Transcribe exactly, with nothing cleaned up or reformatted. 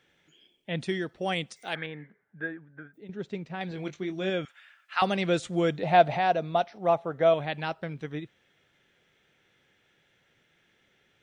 And to your point, I mean, the, the interesting times in which we live, how many of us would have had a much rougher go had not been to be